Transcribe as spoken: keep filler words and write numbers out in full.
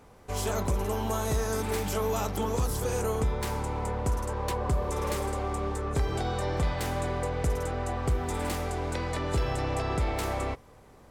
Și acum nu mai e nicio atmosferă.